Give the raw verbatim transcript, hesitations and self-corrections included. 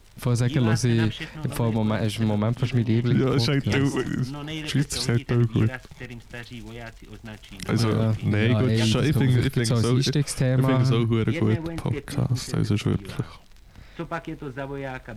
Vorher sagen, höre ich im Fall Moment, ist im Moment fast mein Liebling. Ja, es ist halt Schweizer sagt auch gut. Also, ja, nein, ja, gut, ey, ich finde es so, so, so ein Podcast, also ist wirklich.